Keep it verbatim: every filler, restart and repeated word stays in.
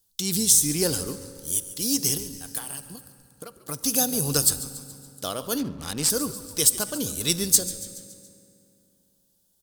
TV सिरियलहरू यति धेरै नकारात्मक र प्रतिगामी हुँदछन्, तर पनि मानिसहरू त्यस्ता पनि हेरिदिन्छन्।